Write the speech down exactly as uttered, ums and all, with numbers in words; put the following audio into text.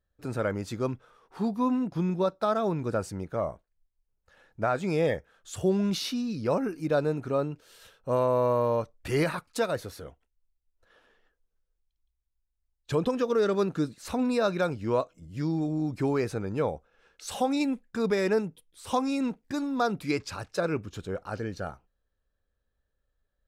어떤 사람이 지금 후금 군과 따라온 거지 않습니까? 나중에 송시열이라는 그런 어, 대학자가 있었어요. 전통적으로 여러분 그 성리학이랑 유, 유교에서는요, 성인급에는 성인 끝만 뒤에 자자를 붙여줘요. 아들자.